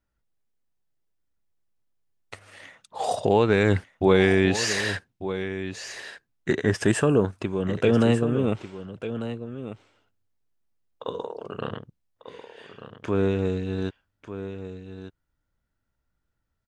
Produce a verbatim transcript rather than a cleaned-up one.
Joder, pues Joder, pues e- estoy solo, tipo, no e- tengo estoy nadie solo, conmigo. tipo, no tengo nadie conmigo. Oh, no. Oh, no. Pues, Pues